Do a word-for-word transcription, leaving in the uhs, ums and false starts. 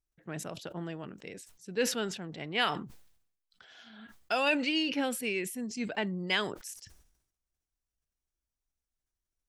myself to only one of these. So this one's from Danielle. O M G, Kelsey, since you've announced